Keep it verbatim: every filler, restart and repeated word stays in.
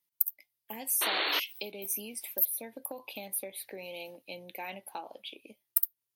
As such, it is used for cervical cancer screening in gynecology.